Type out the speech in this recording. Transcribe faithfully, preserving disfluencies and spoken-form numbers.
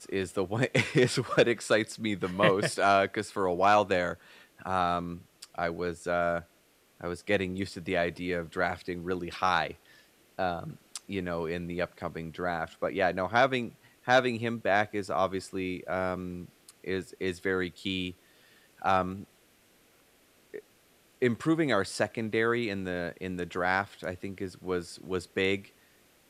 is the one is what excites me the most, uh, 'cause for a while there, um, I was, uh, I was getting used to the idea of drafting really high, um, you know, in the upcoming draft. But yeah, no, having having him back is obviously um, is is very key. Um, improving our secondary in the in the draft, I think, is was was big.